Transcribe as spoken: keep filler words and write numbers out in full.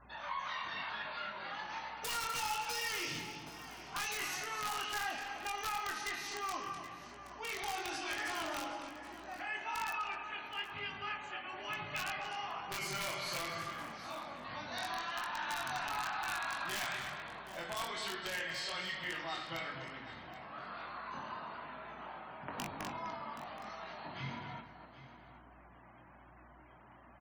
What about me? I get screwed all the time. Now Roberts gets screwed. We won this McDonald's. Hey, Bob, it's just like the election. The white guy won. Listen up, son. Yeah, if I was your daddy, son, you'd be a lot better than me.